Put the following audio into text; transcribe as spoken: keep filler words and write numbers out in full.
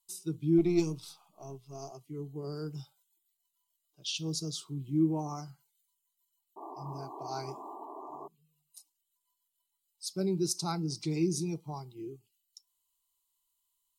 It's the beauty of, of, uh, of your word that shows us who you are, and that by um, spending this time just gazing upon you,